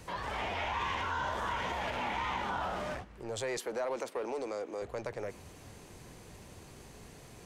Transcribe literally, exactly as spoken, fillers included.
Y no sé, después de dar vueltas por el mundo me, me doy cuenta que no hay